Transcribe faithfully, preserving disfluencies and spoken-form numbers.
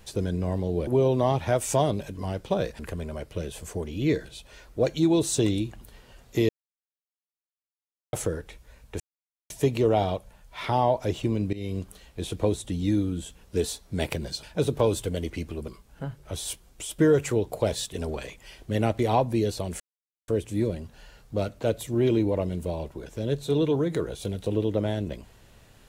to them in normal way will not have fun at my play. And coming to my plays for forty years, what you will see is effort to figure out how a human being is supposed to use this mechanism, as opposed to many people who huh. a sp spiritual quest in a way. May not be obvious on first viewing, but that's really what I'm involved with. And it's a little rigorous and it's a little demanding.